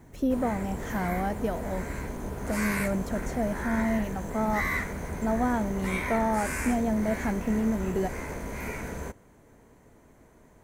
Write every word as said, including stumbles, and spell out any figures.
พี่บอกไงคะว่าเดี๋ยวจะมีเงินชดเชยให้แล้วก็ระหว่างนี้ก็เนี่ยยังได้ทำที่นี่หนึ่งเดือน